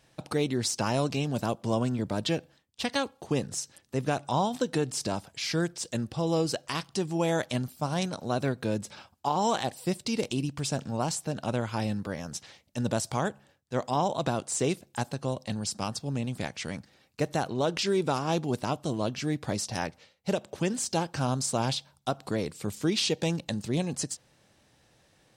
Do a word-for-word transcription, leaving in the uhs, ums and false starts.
Upgrade your style game without blowing your budget? Check out Quince. They've got all the good stuff, shirts and polos, activewear, and fine leather goods, all at fifty to eighty percent less than other high-end brands. And the best part? They're all about safe, ethical, and responsible manufacturing. Get that luxury vibe without the luxury price tag. Hit up quince.com slash upgrade for free shipping and three sixty.